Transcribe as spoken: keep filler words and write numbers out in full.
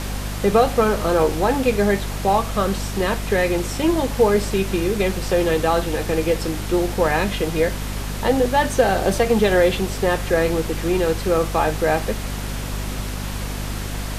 They both run on a one gigahertz Qualcomm Snapdragon single-core C P U. Again, for seventy-nine dollars, you're not going to get some dual-core action here. And that's a, a second-generation Snapdragon with Adreno two oh five graphic.